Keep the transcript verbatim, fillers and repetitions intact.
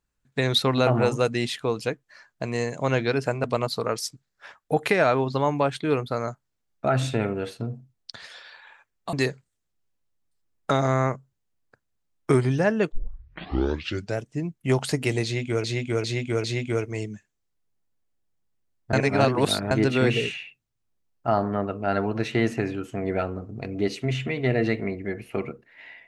Benim sorular biraz Tamam. daha değişik olacak. Hani ona göre sen de bana sorarsın. Okey abi, o zaman başlıyorum sana. Başlayabilirsin. Hadi. aa, ölülerle görece derdin yoksa geleceği göreceği göreceği göreceği görmeyi mi? Ben de Kral Galiba Ross, ben de böyle. geçmiş anladım. Yani burada şeyi seziyorsun gibi anladım. Yani geçmiş mi gelecek mi gibi bir soru.